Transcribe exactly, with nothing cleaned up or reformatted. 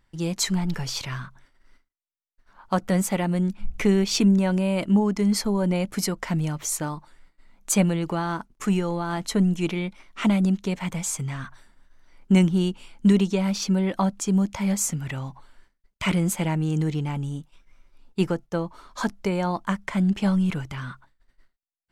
이게 중한 것이라. 어떤 사람은 그 심령의 모든 소원에 부족함이 없어 재물과 부요와 존귀를 하나님께 받았으나 능히 누리게 하심을 얻지 못하였으므로 다른 사람이 누리나니 이것도 헛되어 악한 병이로다.